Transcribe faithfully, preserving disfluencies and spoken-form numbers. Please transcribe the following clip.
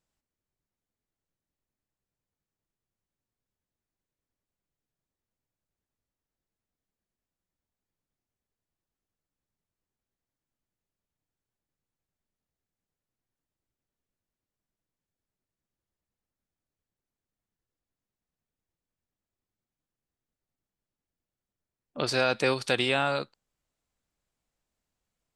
O sea, ¿te gustaría